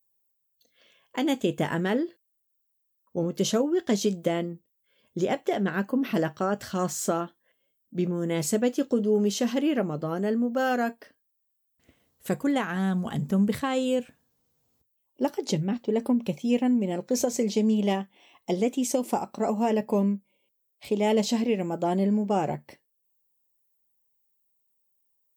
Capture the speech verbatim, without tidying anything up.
أنا تيتا أمل، ومتشوقة جداً لأبدأ معكم حلقات خاصة بمناسبة قدوم شهر رمضان المبارك، فكل عام وأنتم بخير. لقد جمعت لكم كثيراً من القصص الجميلة التي سوف أقرأها لكم خلال شهر رمضان المبارك.